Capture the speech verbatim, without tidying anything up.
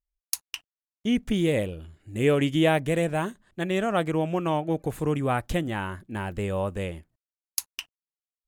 E P L nĩyo rigi ya Ngeretha na nĩ ĩroragĩrwo mũno gũkũ bũrũri wa Kenya na thĩ yothe.